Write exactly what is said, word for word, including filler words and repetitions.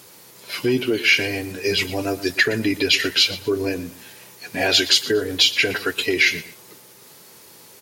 Friedrichshain is one of the trendy districts of Berlin and has experienced gentrification.